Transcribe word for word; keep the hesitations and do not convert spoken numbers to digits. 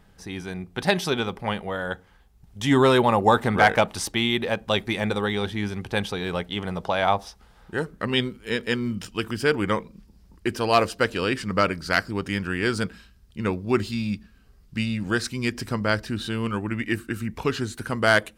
season, potentially to the point where do you really want to work him right. back up to speed at like the end of the regular season, potentially like even in the playoffs? Yeah, I mean, and, and like we said, we don't. It's a lot of speculation about exactly what the injury is, and you know, would he be risking it to come back too soon, or would he be, if if he pushes to come back